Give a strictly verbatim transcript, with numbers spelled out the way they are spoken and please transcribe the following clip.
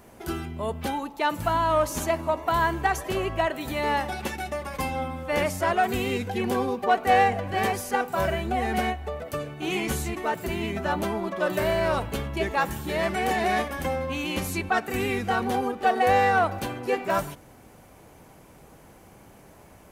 Όπου κι αν πάω σ' έχω πάντα στην καρδιά. Θεσσαλονίκη μου ποτέ δεν σ' απαρνιέμαι. Είσαι η πατρίδα μου, το λέω και καφιέμαι. Είσαι η πατρίδα μου, το λέω και καφιέμαι.